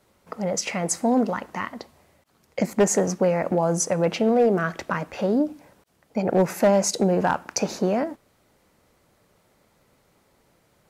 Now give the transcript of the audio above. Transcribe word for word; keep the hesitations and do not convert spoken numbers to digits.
when it's transformed like that. If this is where it was originally, marked by P, then it will first move up to here,